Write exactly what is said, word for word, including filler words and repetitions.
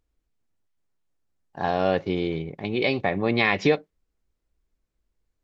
Ờ thì anh nghĩ anh phải mua nhà trước.